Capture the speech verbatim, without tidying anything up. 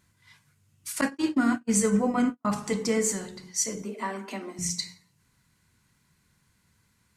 "Fatima is a woman of the desert," said the alchemist.